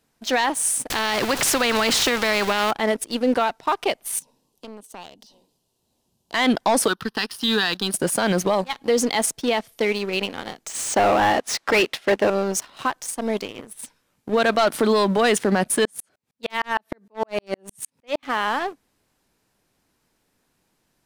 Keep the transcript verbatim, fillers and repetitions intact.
dress. Uh, it wicks away moisture very well, and it's even got pockets in the side. And also it protects you uh, against the sun as well. Yeah, there's an S P F thirty rating on it, so uh, it's great for those hot summer days. What about for little boys, for Matisse? Yeah, for boys, they have